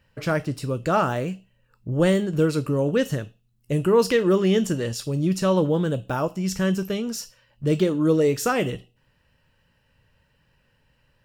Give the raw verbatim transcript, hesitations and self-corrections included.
attracted to a guy when there's a girl with him. And girls get really into this. When you tell a woman about these kinds of things, they get really excited.